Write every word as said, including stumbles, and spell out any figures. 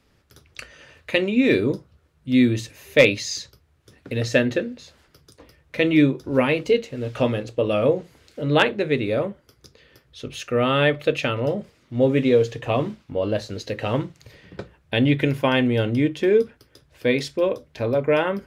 Can you use face in a sentence? Can you write it in the comments below? And like the video, subscribe to the channel, more videos to come, more lessons to come. And you can find me on YouTube, Facebook, Telegram,